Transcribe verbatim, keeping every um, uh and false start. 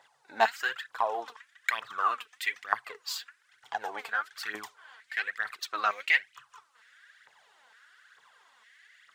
method called God mode, two brackets, and then we can have two curly brackets below again.